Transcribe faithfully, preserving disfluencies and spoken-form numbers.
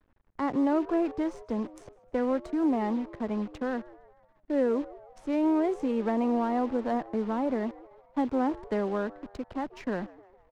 At no great distance there were two men cutting turf, who, seeing Lizzie running wild with a, a rider, had left their work to catch her,